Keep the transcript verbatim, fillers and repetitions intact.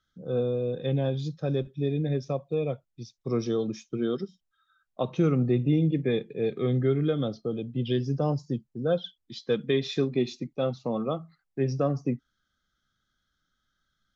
e, enerji taleplerini hesaplayarak biz projeyi oluşturuyoruz. Atıyorum dediğin gibi e, öngörülemez böyle bir rezidans diktiler. İşte beş yıl geçtikten sonra rezidans dik